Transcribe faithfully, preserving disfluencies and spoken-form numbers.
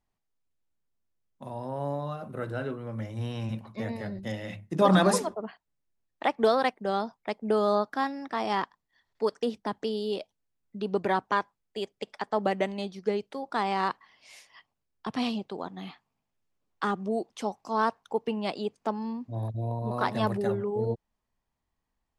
Oh, brojolnya dua puluh lima Mei. Oke, oke, Hmm. oke. Itu warna Baju apa kamu sih? apa? Ragdoll, ragdoll. Ragdoll kan kayak putih tapi di beberapa titik atau badannya juga itu kayak apa ya itu warnanya? Abu, coklat, kupingnya hitam, Oh, mukanya bulu. campur-campur.